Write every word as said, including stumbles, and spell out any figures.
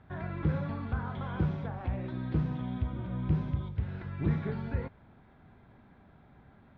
We could sing.